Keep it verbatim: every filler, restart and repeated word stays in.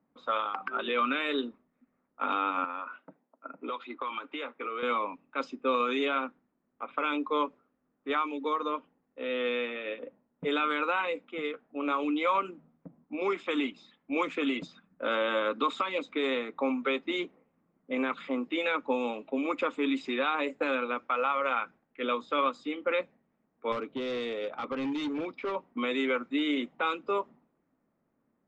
a, a Leonel, a, a, lógico, a Matías, que lo veo casi todo día, a Franco, te amo, gordo. Eh, y la verdad es que una unión muy feliz, muy feliz. Eh, dos años que competí en Argentina con, con mucha felicidad, esta era la palabra que la usaba siempre, porque aprendí mucho, me divertí tanto,